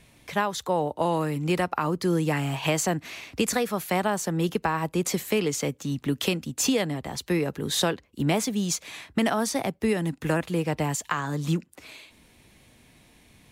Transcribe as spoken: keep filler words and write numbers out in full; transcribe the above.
Knausgård og netop afdøde Yahya Hassan. Det er tre forfattere, som ikke bare har det til fælles, at de blev kendt i tierne, og deres bøger blev solgt i massevis, men også at bøgerne blotlægger deres eget liv.